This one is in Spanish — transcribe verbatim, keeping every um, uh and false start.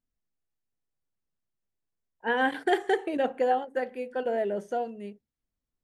Ah, y nos quedamos aquí con lo de los ovnis.